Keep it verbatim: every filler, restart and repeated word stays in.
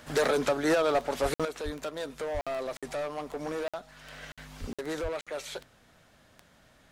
de rentabilidad de la aportación de este ayuntamiento a la citada mancomunidad debido a las